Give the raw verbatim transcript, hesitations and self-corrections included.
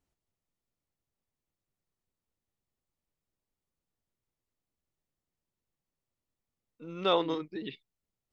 Não, não entendi.